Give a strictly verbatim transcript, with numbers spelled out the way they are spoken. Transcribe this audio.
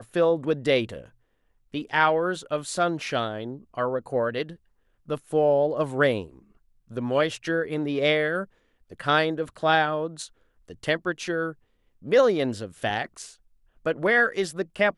filled with data. The hours of sunshine are recorded, the fall of rain, the moisture in the air, the kind of clouds, the temperature, millions of facts. But where is the Kepler